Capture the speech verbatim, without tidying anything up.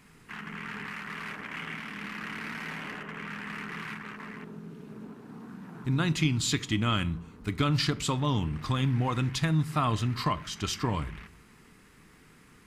In nineteen sixty-nine, the gunships alone claimed more than ten thousand trucks destroyed.